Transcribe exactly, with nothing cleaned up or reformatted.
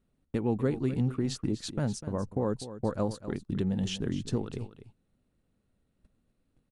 It will greatly increase the expense of our courts or else greatly diminish their utility.